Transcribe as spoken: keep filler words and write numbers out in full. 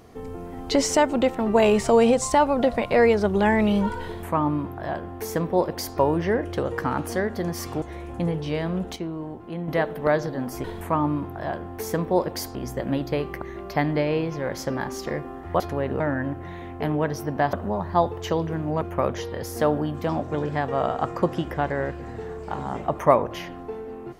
Just several different ways, so it hits several different areas of learning. From a simple exposure to a concert in a school, in a gym, to in-depth residency. From a simple expertise that may take ten days or a semester. What's the way to learn, and what is the best that will help children approach this, so we don't really have a, a cookie cutter uh, approach.